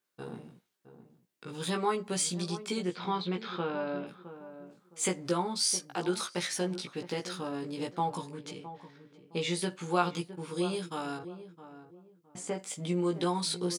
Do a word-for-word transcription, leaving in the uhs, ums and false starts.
Vraiment une possibilité de transmettre, heu, cette danse à d'autres personnes qui peut-être, heu, n'y avaient pas encore goûté et juste de pouvoir découvrir, heu, cette du mot danse aussi.